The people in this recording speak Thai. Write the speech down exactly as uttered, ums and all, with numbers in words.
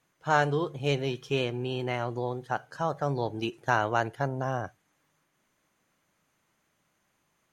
พายุเฮอริเคนมีแนวโน้มจะเข้าถล่มอีกสามวันข้างหน้า